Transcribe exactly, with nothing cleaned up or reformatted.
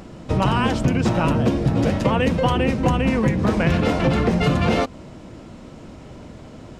Flies through the sky, that funny, funny, funny reefer man.